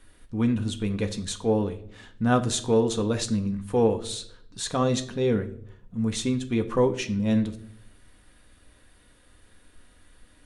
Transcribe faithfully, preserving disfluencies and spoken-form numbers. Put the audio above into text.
The wind has been getting squally. Now the squalls are lessening in force, the sky is clearing, and we seem to be approaching the end of